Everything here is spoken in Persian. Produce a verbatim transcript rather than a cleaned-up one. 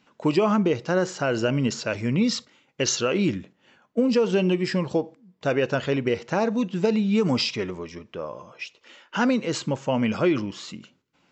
کجا هم بهتر از سرزمین صهیونیسم اسرائیل. اونجا زندگیشون خب طبیعتا خیلی بهتر بود، ولی یه مشکل وجود داشت، همین اسم و فامیل های روسی.